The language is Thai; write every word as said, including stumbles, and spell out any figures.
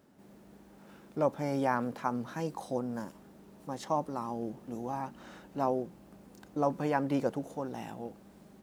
เราพยายามทำให้คนน่ะมาชอบเราหรือว่าเราเราพยายามดีกับทุกคนแล้ว